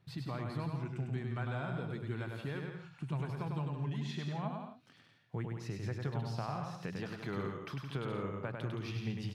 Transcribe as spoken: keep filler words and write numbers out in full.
Si par exemple je tombais malade avec de la fièvre, tout en restant dans mon lit chez moi ? Oui, c'est exactement ça. C'est-à-dire que toute pathologie médicale